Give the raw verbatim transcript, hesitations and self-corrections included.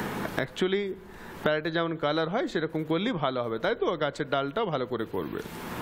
Actually প্যারেটে যেমন colour হয় সেরকম করলেই ভালো হবে, তাই তো? গাছের ডালটাও ভালো করে করবে।